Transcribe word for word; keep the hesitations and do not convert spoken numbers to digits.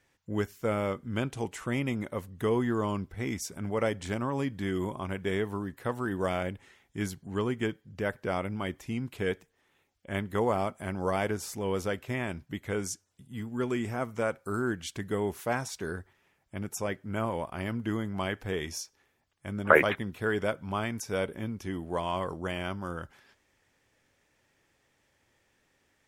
with the mental training of go your own pace. And what I generally do on a day of a recovery ride is really get decked out in my team kit and go out and ride as slow as I can, because you really have that urge to go faster. And it's like, no, I am doing my pace. And then right. if I can carry that mindset into raw or ram or